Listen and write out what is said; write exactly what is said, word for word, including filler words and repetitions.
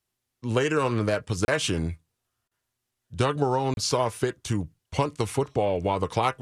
later on in that possession, Doug Marrone saw fit to punt the football while the clock